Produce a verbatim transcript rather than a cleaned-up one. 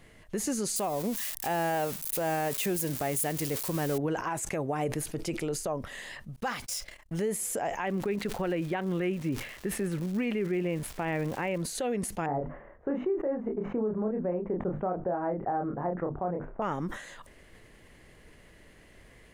This is a song uh, uh, chosen by Zandile Khumalo. We'll ask her why this particular song. But this, uh, I'm going to call a young lady. This is really, really inspiring. I am so inspired. So she says she was motivated to start the um, hydroponics farm